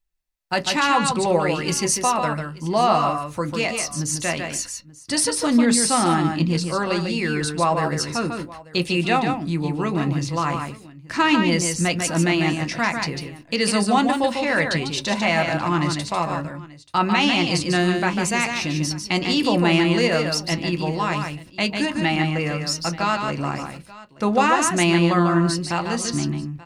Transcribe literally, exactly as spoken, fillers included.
A child's glory is his father. Love forgets mistakes. Discipline your son in his early years while there is hope. If you don't, you will ruin his life. Kindness makes a man attractive. It is a wonderful heritage to have an honest father. A man is known by his actions. An evil man lives an evil life. A good man lives a godly life. The wise man learns by listening.